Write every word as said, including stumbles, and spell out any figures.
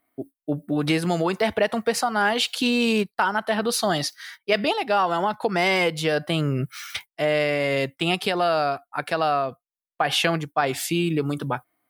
O, o Jason Momoa interpreta um personagem que tá na Terra dos Sonhos. E é bem legal, é uma comédia, tem, é, tem aquela, aquela paixão de pai e filha muito bacana.